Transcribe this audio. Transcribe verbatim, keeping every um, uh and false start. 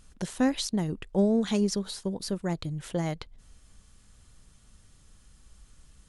the first note, all Hazel's thoughts of Reddin fled.